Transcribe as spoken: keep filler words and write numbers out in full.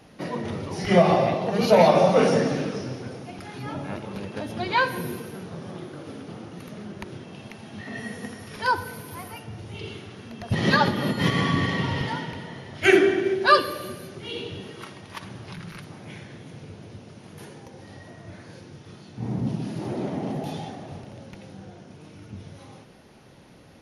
次は古川聡選手です。